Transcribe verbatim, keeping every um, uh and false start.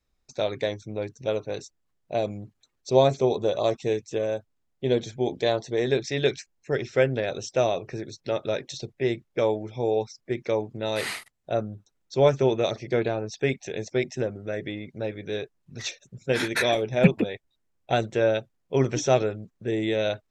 style of game from those developers. Um, so I thought that I could, uh, you know, just walk down to it. It looks, it looked pretty friendly at the start because it was not like just a big gold horse, big gold knight. Um, so I thought that I could go down and speak to and speak to them, and maybe maybe the, the maybe the guy would help me. And uh, all of a sudden, the uh,